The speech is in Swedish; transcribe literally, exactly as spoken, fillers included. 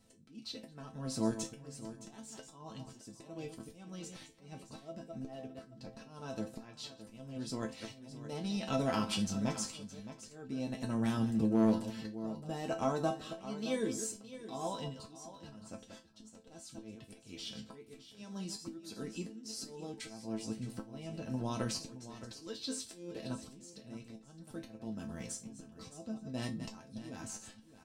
The beach and mountain resort resort best all-inclusive getaway for families. They have Club Med Punta Cana, their flagship family resort, and many other options in Mexico, Caribbean, and around the world. Club Med are the pioneers all-inclusive concept. Best way to vacation. Great families, groups, or even solo travelers looking for land and water sports, delicious food, and a place to make unforgettable memories. club med dot U S